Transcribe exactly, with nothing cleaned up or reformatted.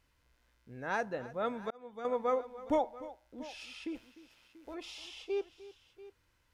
Nada. Vamos, vamos, vamos, vamos. Pô, oxi. Oxi.